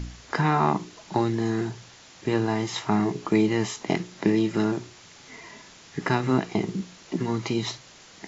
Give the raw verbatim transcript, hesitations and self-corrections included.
Car owner realized far greater that believers recover and motives